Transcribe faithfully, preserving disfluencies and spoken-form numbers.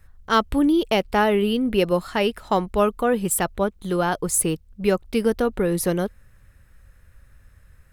আপুনি এটা ঋণ ব্যৱসায়িক সম্পৰ্কৰ হিচাপত লোৱা উচিত ব্যক্তিগত প্ৰয়োজনত।